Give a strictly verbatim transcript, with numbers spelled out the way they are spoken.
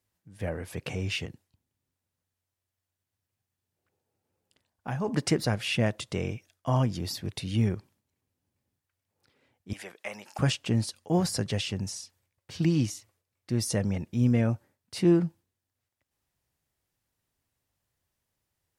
verification. I hope the tips I've shared today are useful to you. If you have any questions or suggestions, please do send me an email to